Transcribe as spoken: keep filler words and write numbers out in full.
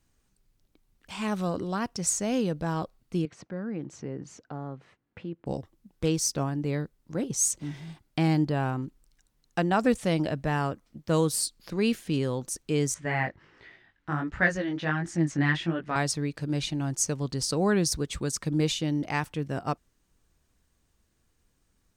have a lot to say about the experiences of people based on their race. Mm-hmm. And um, another thing about those three fields is that um, President Johnson's National Advisory Commission on Civil Disorders, which was commissioned after the up